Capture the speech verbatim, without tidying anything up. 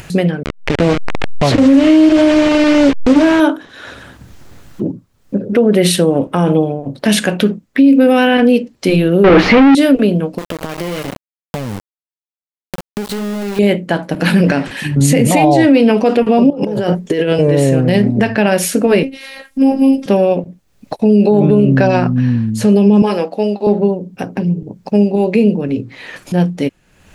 娘なんですけど、はい、それはどうでしょう、あの確かトゥッピグワラニっていう先住民の言葉で、先住の家だったかなんか、うん、先住民の言葉も混ざってるんですよね。だからすごいもう本当混合文化、うん、そのままの混合文ああの混合言語になって